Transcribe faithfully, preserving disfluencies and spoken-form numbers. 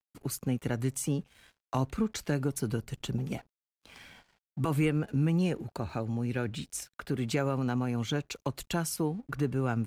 w ustnej tradycji, oprócz tego, co dotyczy mnie. Bowiem mnie ukochał mój rodzic, który działał na moją rzecz od czasu, gdy byłam